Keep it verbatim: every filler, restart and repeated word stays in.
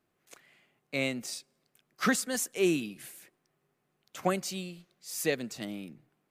And Christmas Eve, twenty seventeen,